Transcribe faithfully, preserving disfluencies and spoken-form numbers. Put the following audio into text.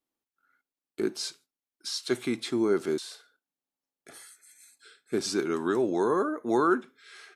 It's sticky to if it's, is it a real word? word?